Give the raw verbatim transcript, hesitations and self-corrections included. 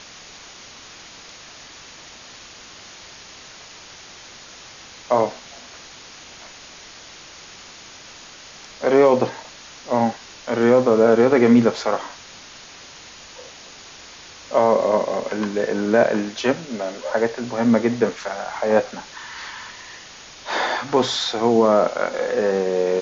اه. الرياضة. اه. الرياضة، لا الرياضة جميلة بصراحة. اه اه اه ال- ال- لا الجيم من الحاجات المهمة جدا في حياتنا. بص هو